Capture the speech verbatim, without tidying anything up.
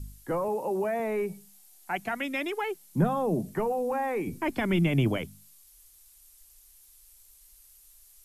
Go away. I come in anyway? No, go away. I come in anyway.